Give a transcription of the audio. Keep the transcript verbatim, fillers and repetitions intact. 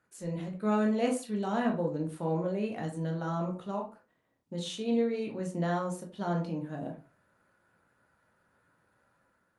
had grown less reliable than formerly as an alarm clock. Machinery was now supplanting her.